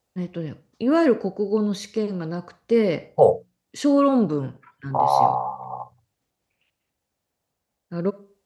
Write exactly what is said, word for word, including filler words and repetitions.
えっとね、いわゆる国語の試験がなくて、ほう。小論文なんですよ。ああ。ろ